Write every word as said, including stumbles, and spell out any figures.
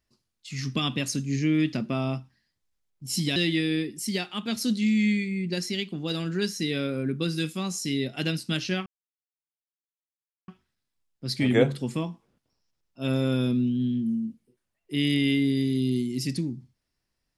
Tu joues pas un perso du jeu, t'as pas. S'il y a, euh, s'il y a un perso du, de la série qu'on voit dans le jeu, c'est euh, le boss de fin, c'est Adam Smasher. Parce qu'il okay. est beaucoup trop fort. Euh, et, et c'est tout.